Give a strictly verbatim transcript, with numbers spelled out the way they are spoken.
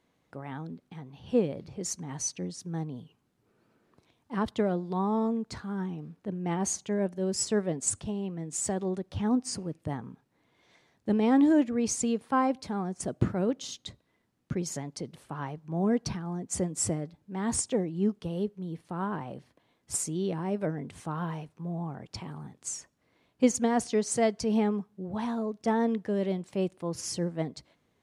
ground and hid his master's money. After a long time, the master of those servants came and settled accounts with them. The man who had received five talents approached, presented five more talents, and said, "Master, you gave me five. See, I've earned five more talents." His master said to him, "Well done, good and faithful servant.